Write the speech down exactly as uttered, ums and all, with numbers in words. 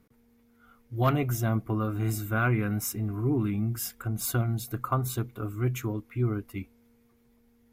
One example of his variance in rulings concerns the concept of ritual purity.